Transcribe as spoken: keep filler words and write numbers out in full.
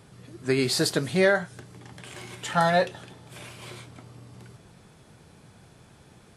the system here, turn it,